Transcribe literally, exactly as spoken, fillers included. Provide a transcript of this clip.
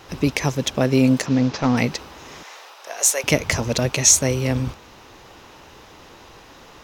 be covered by the incoming tide. But as they get covered, I guess they um,